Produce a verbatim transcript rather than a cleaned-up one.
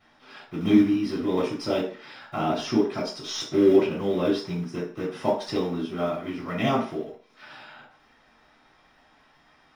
the movies as well, I should say, uh, shortcuts to sport and all those things that, that Foxtel is, uh, is renowned for.